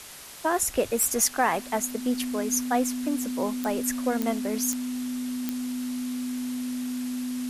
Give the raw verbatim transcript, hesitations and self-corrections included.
Foskett is described as the Beach Boys' vice principal by its core members.